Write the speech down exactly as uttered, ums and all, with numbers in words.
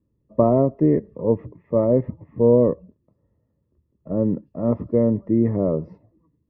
Party of five for an Afghan tea house.